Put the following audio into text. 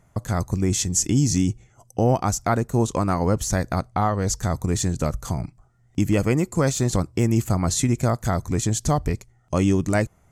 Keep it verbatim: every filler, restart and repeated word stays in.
calculations easy, or as articles on our website at r s calculations dot com. If you have any questions on any pharmaceutical calculations topic, or you would like